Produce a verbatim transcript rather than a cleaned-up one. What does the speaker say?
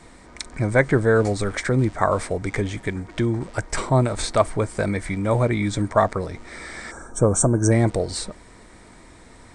Now, vector variables are extremely powerful because you can do a ton of stuff with them if you know how to use them properly. So some examples.